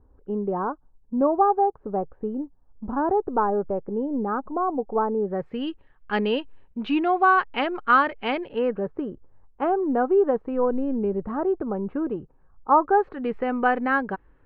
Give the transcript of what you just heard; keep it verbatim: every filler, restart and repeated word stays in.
India Novavax vaccine, Bharat બાયોટેકની નાકમાં મૂકવાની રસી અને જીનોવા એમઆરએનએ રસી એમ નવી રસીઓની નિર્ધારિત મંજૂરી ઓગસ્ટ ડિસેમ્બરના